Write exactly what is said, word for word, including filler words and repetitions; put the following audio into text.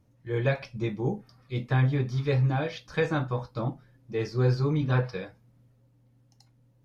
Le lac d'Ebo est un lieu d'hivernage très important des oiseaux migrateurs.